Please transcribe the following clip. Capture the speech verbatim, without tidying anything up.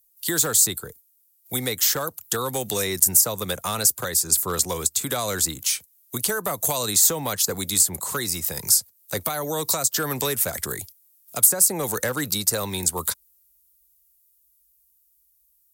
Here's our secret. We make sharp, durable blades and sell them at honest prices for as low as two dollars each. We care about quality so much that we do some crazy things, like buy a world-class German blade factory. Obsessing over every detail means we're